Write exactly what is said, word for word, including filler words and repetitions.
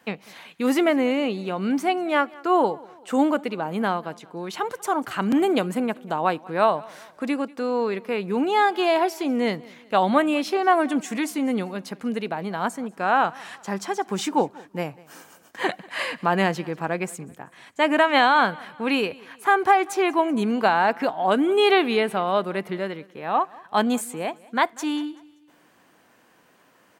요즘에는 이 염색약도 좋은 것들이 많이 나와가지고 샴푸처럼 감는 염색약도 나와 있고요. 그리고 또 이렇게 용이하게 할 수 있는, 그러니까 어머니의 실망을 좀 줄일 수 있는 용, 제품들이 많이 나왔으니까 잘 찾아보시고 네 만회하시길 바라겠습니다. 자, 그러면 우리 삼팔칠공님과 그 언니를 위해서 노래 들려드릴게요. 언니스의 맞지.